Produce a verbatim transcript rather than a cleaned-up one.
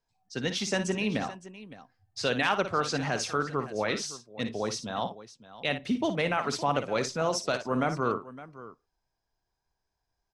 So then she sends an email. So now the person has heard her voice in voicemail, and people may not respond to voicemails, but remember,